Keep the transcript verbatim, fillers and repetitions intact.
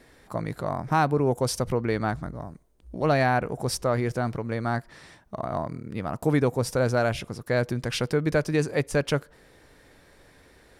amik a háború okozta problémák, meg a olajár okozta a hirtelen problémák, a, a, nyilván a Covid okozta lezárások, azok eltűntek, stb. Tehát, hogy ez egyszer csak